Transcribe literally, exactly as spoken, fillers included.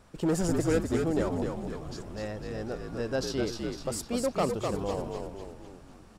決めさせてくれっていうふうには思ってますよね。でだし、まあ、スピード感としても